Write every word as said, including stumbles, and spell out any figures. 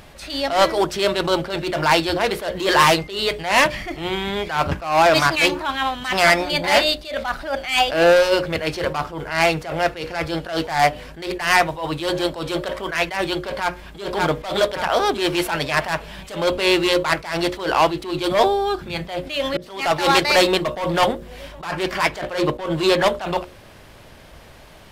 เออกูเชียมไปเบิ่มเคยปีตำไรยังให้ไปเสิร์ฟดีไลน์ตีดนะอืมดาวก้อยมาติงานเมียนไอเชื่อบักลุนไอเออเมียนไอเชื่อบักลุนไอจังไงไปขณะยังเตยแต่นี่ได้บอกว่ายังยังก็ยังกัดลุนไอได้ยังกัดทำยังกุมดเปิงเลิกกัดทำเออวีวีสันยาท่าจะมือไปวีบานกลางยังช่วยเราไปช่วยยังโอ้เมียนไอสู้แต่วีเมียนไปเมียนแบบปนน้องบานวีขายจัดไปแบบปนวีน้องตำบก